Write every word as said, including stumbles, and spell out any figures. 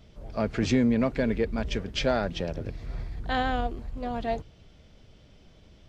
I presume you're not going to get much of a charge out of it? Um, no, I don't.